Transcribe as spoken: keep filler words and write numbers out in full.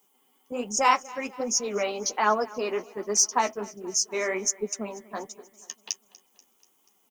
The exact frequency range allocated for this type of use varies between countries.